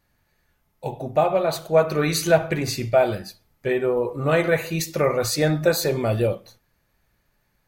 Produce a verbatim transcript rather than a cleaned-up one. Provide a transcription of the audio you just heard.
Ocupaba las cuatro islas principales, pero no hay registros recientes en Mayotte.